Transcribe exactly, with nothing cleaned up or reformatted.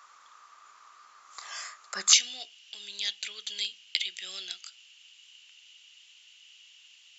Почему у меня трудный ребенок?